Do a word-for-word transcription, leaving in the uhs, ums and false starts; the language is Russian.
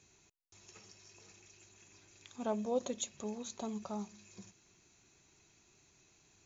работа чпу станка